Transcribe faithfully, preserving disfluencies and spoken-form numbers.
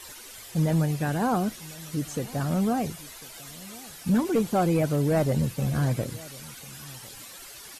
And then when he got out, he'd sit down and write. Nobody thought he ever read anything either.